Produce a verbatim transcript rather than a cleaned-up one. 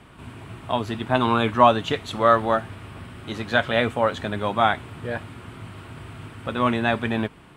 Obviously, depending on how dry the chips were, were is exactly how far it's going to go back. Yeah. But they've only now been in a